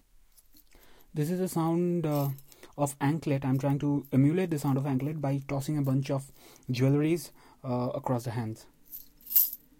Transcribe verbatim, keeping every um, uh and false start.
This is the sound uh, of anklet. I'm trying to emulate the sound of anklet by tossing a bunch of jewelries uh, across the hands.